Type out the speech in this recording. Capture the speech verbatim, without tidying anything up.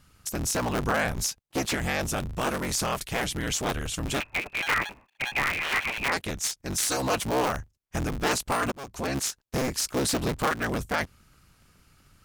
than similar brands. Get your hands on buttery soft cashmere sweaters from just jackets and so much more. And the best part about Quince, they exclusively partner with factories